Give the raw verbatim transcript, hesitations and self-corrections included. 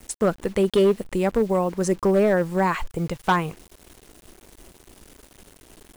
The look that they gave at the upper world was a glare of wrath and defiance.